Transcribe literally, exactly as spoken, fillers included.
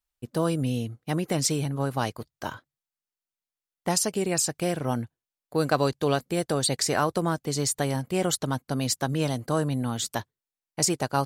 toimii ja miten siihen voi vaikuttaa. Tässä kirjassa kerron, kuinka voit tulla tietoiseksi automaattisista ja tiedostamattomista mielen toiminnoista ja sitä kautta